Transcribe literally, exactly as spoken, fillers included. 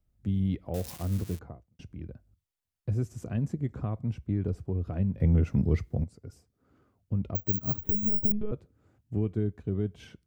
wie auch andere Kartenspiele. Es ist das einzige Kartenspiel, das wohl rein englischen Ursprungs ist. Und ab dem achtzehnten Jahrhundert wurde Cribbage